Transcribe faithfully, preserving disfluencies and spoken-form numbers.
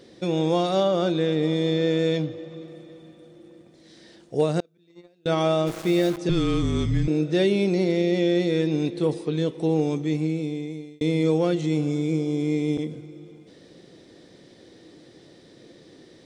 وآله وهب لي العافية من دين تخلق به وجهي